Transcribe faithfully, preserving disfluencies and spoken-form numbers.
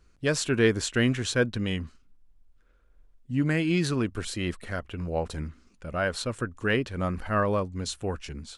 Yesterday the stranger said to me, "You may easily perceive, Captain Walton, that I have suffered great and unparalleled misfortunes.